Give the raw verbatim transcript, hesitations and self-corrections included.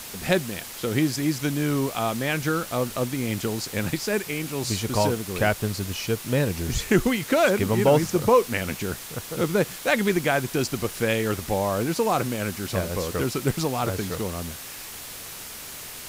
head man. So he's he's the new uh, manager of, of the Angels. And I said Angels we should specifically. Call captains of the ship managers. We could. Give them you both. Know, he's the boat manager. That could be the guy that does the buffet or the bar. There's a lot of managers yeah, on the boat. True. There's a, there's a lot of that's things true. going on there.